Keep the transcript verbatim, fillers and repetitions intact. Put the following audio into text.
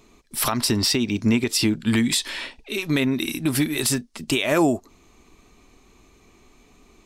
fremtiden set i et negativt lys. Men altså, det er jo